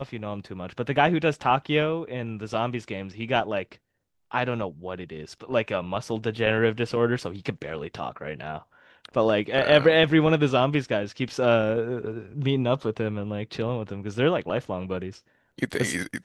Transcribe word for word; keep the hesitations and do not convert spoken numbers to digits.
if you know him too much, but the guy who does Takio in the Zombies games, he got like, I don't know what it is, but like a muscle degenerative disorder, so he can barely talk right now. But like uh, every every one of the Zombies guys keeps uh meeting up with him and like chilling with him because they're like lifelong buddies. You think he's,